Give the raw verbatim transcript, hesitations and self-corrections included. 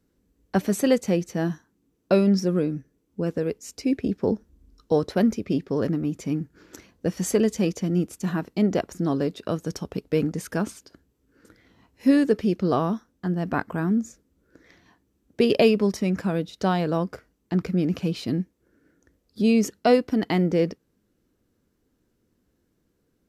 A facilitator owns the room, whether it's two people or twenty people in a meeting. The facilitator needs to have in-depth knowledge of the topic being discussed, who the people are and their backgrounds, be able to encourage dialogue and communication, use open-ended